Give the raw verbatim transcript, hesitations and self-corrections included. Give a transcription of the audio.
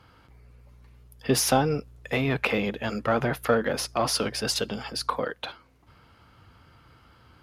His son Eochaid and brother Fergus also existed in his court.